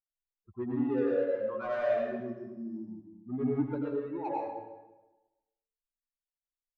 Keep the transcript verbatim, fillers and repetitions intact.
quindi eh, non è niente di, non mi risulta niente di nuovo.